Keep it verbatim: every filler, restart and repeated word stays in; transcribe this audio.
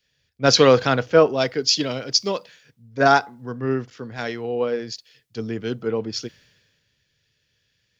And that's what I kind of felt like. It's, you know, it's not that removed from how you always delivered, but obviously